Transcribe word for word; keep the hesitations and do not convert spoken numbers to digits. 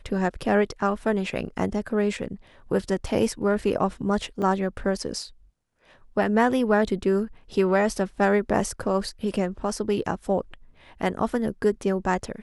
to have carried out furnishing and decoration with the taste worthy of much larger purses. When madly well-to-do, he wears the very best clothes he can possibly afford, and often a good deal better.